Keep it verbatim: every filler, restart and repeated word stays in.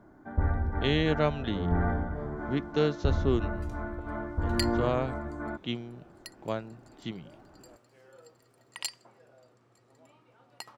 A. Ramli, Victor Sassoon, and Chua Gim Guan Jimmy.